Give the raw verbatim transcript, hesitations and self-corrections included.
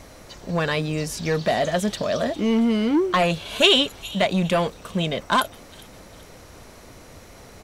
when I use your bed as a toilet. Mm-hmm. I hate that you don't clean it up.